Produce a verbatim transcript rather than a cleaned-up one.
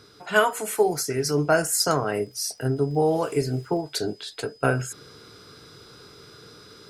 Powerful forces on both sides, and the war is important to both.